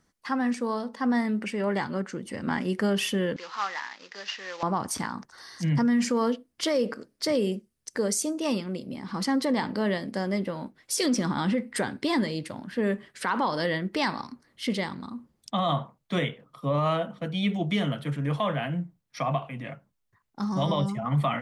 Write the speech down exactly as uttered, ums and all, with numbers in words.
他们说他们不是有两个主角嘛，一个是刘昊然，一个是王宝强、嗯、他们说这个这个新电影里面好像这两个人的那种性情好像是转变的一种，是耍宝的人变了，是这样吗？啊，对，和和第一部变了，就是刘昊然耍宝一点儿，王宝哦，强反而